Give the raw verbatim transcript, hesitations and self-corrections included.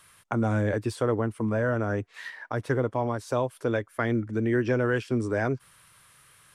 And I, I just sort of went from there, and I, I took it upon myself to like find the newer generations then.